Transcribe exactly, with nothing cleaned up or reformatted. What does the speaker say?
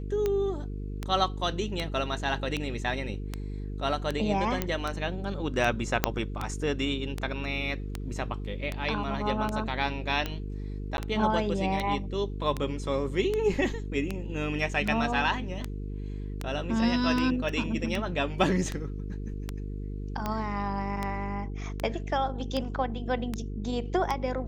itu kalau coding ya, kalau masalah coding nih misalnya nih. Kalau coding yeah. itu kan zaman sekarang kan udah bisa copy paste di internet, bisa pakai A I oh. malah zaman sekarang kan. Tapi yang ngebuat oh, pusingnya yeah. itu problem solving, jadi menyelesaikan oh. masalahnya. Kalau misalnya hmm. coding-coding gitunya mah gampang gitu. Oh, jadi kalau bikin coding-coding gitu ada